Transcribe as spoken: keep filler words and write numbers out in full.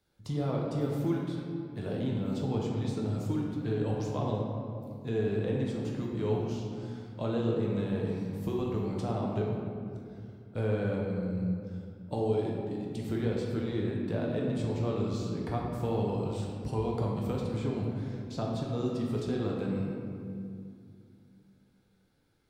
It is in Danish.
De har, de har fulgt, eller en eller to af journalisterne har fulgt øh, Aarhus Fremad, øh, andelsklub i Aarhus, og lavet en, øh, en fodbolddokumentar om dem. Øh, og øh, de følger selvfølgelig der andelsholdsholdets kamp for at prøve at komme i første division, samtidig med at de fortæller den